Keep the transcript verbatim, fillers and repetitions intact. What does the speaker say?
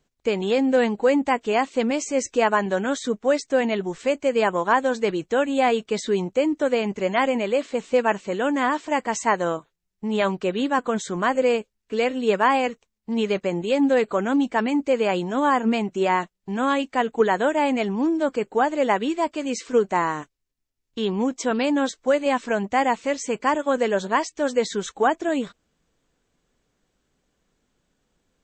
teniendo en cuenta que hace meses que abandonó su puesto en el bufete de abogados de Vitoria y que su intento de entrenar en el F C Barcelona ha fracasado. Ni aunque viva con su madre, Claire Liebaert, ni dependiendo económicamente de Ainhoa Armentia, no hay calculadora en el mundo que cuadre la vida que disfruta. Y mucho menos puede afrontar hacerse cargo de los gastos de sus cuatro hijos.